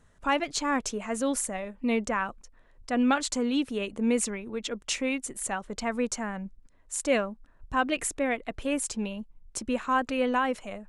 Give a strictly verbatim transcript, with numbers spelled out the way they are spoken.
Private charity has also, no doubt, done much to alleviate the misery which obtrudes itself at every turn. Still, public spirit appears to me to be hardly alive here.